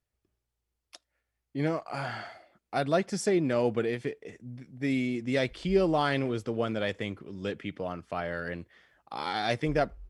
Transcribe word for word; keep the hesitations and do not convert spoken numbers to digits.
You know, uh, I'd like to say no, but if it eh, th the the IKEA line was the one that I think lit people on fire, and I I think that